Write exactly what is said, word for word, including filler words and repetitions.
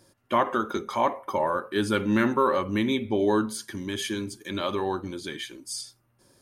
Doctor Kakodkar is a member of many boards, commissions, and other organizations.